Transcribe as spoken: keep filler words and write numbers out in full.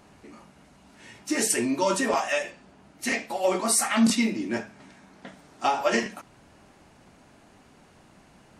即係成個即係話誒，即係過去嗰三千年啊，啊或者。